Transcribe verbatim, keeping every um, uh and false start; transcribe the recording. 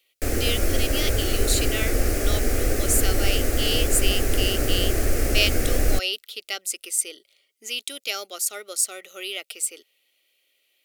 দীৰ্ঘদিনীয়া ইলিউশ্বিনাৰ নবৰু অচাৱাই A J K এ বেণ্টোৱেইট খিতাপ জিকিছিল, যিটো তেওঁ বছৰ বছৰ ধৰি ৰাখিছিল।